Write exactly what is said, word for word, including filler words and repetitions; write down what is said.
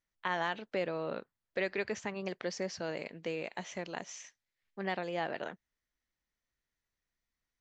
a dar, pero, pero creo que están en el proceso de, de hacerlas una realidad, ¿verdad?